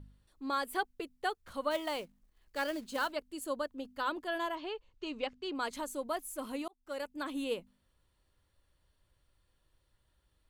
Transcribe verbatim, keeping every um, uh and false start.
माझं पित्त खवळलंय, कारण ज्या व्यक्तीसोबत मी काम करणार आहे ती व्यक्ती माझ्यासोबत सहयोग करत नाहीये.